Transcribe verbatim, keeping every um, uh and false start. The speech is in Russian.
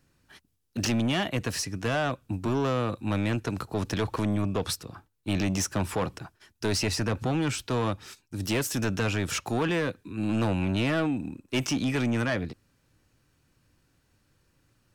Для меня это всегда было моментом какого-то легкого неудобства или дискомфорта. То есть я всегда помню, что в детстве, да даже и в школе, ну, мне эти игры не нравились.